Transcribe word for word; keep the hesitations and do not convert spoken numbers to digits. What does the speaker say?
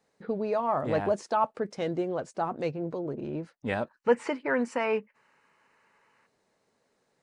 who we are. Yeah. Like, let's stop pretending. Let's stop making believe. Yep. Let's sit here and say,